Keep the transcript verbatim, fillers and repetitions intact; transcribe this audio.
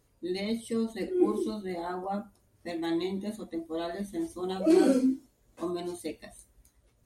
Lechos, recursos de agua permanentes o temporales en zonas más o menos secas.